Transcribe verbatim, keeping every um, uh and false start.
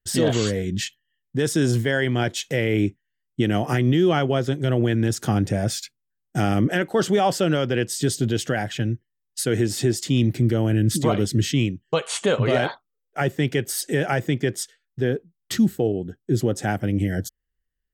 Silver yes. Age. This is very much a, you know, I knew I wasn't going to win this contest. Um, and of course, we also know that it's just a distraction. So his his team can go in and steal right. this machine. But still, but yeah. I think it's I think it's the twofold is what's happening here. It's